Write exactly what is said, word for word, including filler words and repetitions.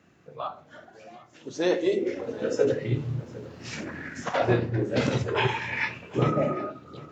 وسيأتي